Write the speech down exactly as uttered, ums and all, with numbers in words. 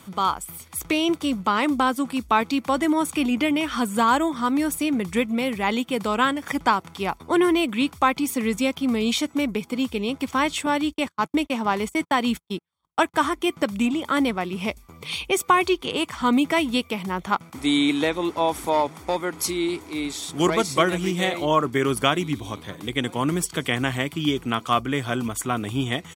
बास। स्पेन के बाएं बाजू की पार्टी पोदेमोस के लीडर ने हजारों हामियों से मैड्रिड में रैली के दौरान खिताब किया। उन्होंने ग्रीक पार्टी सिरिजा की मईशत में बेहतरी के लिए किफायतशुमारी के खात्मे के हवाले से तारीफ की और कहा कि तब्दीली आने वाली है। इस पार्टी के एक हामी का ये कहना था, गुर्बत बढ़ रही है और बेरोजगारी भी बहुत है, लेकिन इकोनॉमिस्ट का कहना है कि ये एक नाकाबिले हल मसला नहीं है